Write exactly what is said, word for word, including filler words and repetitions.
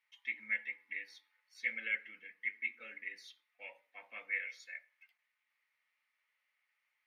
stigmatic disc similar to the typical disc of papaver sect.